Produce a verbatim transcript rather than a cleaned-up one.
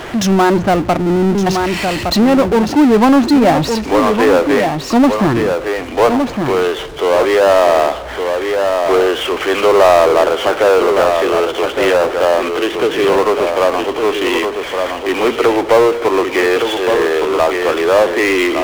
Humans del Parlament. Señor Urkullu, buenos días. Buenos días, bien. ¿Cómo están? Buenos días, bien. Bueno, pues todavía, todavía, pues sufriendo la, la resaca de lo que han sido estos días tan tristes y dolorosos para nosotros y, y muy preocupados por lo que es eh, la actualidad y